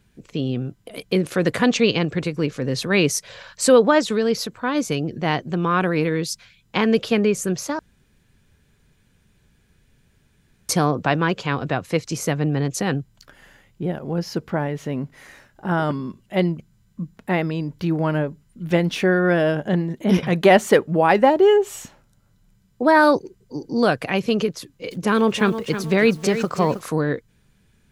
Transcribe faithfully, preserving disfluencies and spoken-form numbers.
theme in, for the country and particularly for this race. So it was really surprising that the moderators and the candidates themselves, till by my count, about fifty-seven minutes in. Yeah, it was surprising. Um, and I mean, do you want to venture a, an, a guess at why that is? Well, look, I think it's Donald Trump. Donald Trump it's very difficult, very difficult for